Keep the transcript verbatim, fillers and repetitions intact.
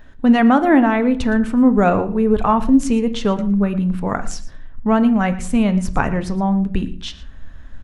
When their mother and I returned from a row, we would often see the children waiting for us, running like sand spiders along the beach.